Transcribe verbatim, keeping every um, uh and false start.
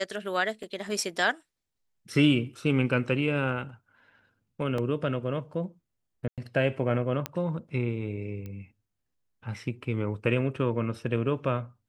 otros lugares que quieras visitar? Sí, sí, me encantaría. Bueno, Europa no conozco, en esta época no conozco, eh, así que me gustaría mucho conocer Europa.